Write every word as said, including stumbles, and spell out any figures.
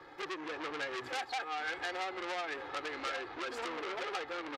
He didn't get nominated. And home and away. I think it might, might still would have like home and